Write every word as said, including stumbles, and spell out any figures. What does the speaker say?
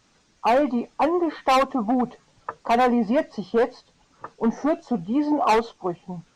All die angestaute Wut kanalisiert sich jetzt und führt zu diesen Ausbrüchen.